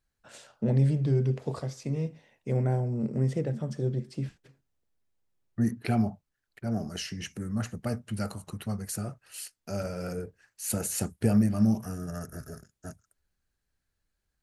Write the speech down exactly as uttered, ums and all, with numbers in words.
On évite de, de procrastiner et on a, on, on essaie d'atteindre ses objectifs. Oui, clairement. Clairement, moi je, suis- je peux, moi, je peux pas être plus d'accord que toi avec ça. Euh, ça, ça permet vraiment un, un- un-